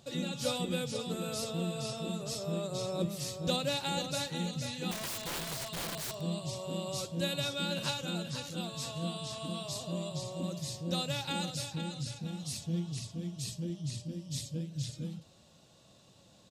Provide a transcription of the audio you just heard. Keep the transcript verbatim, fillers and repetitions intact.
اینجا بمونم داره اربعین بیاد دل من حرم میخواد داره اربعین